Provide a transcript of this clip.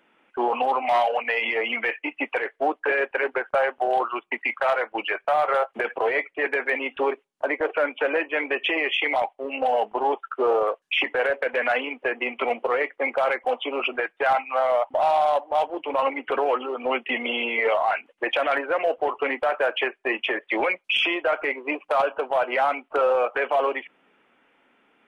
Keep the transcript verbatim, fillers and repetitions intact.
în urma unei investiții trecute trebuie să aibă o justificare bugetară, de proiecție de venituri, adică să înțelegem de ce ieșim acum brusc și pe repede înainte dintr-un proiect în care Consiliul Județean a avut un anumit rol în ultimii ani. Deci analizăm oportunitatea acestei cesiuni și dacă există altă variantă de valorificare